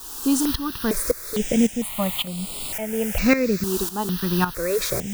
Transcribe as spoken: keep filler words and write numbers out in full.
Susan told Fritz the thief and his misfortune, and the imperative need of money for the operation.